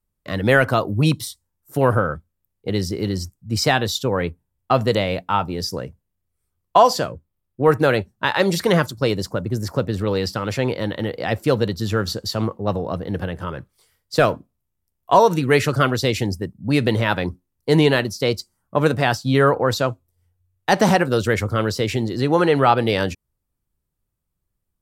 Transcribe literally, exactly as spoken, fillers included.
And America weeps for her. It is, it is the saddest story of the day, obviously. Also, worth noting, I, I'm just going to have to play you this clip because this clip is really astonishing, and, and I feel that it deserves some level of independent comment. So, all of the racial conversations that we have been having in the United States over the past year or so, at the head of those racial conversations is a woman named Robin DiAngelo.